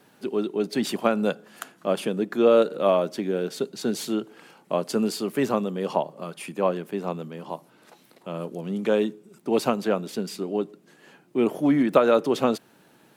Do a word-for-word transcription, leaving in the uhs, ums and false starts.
我我最喜欢的啊选的歌啊，这个圣圣诗啊，真的是非常的美好啊，曲调也非常的美好。呃，我们应该多唱这样的圣诗。我为了呼吁大家多唱。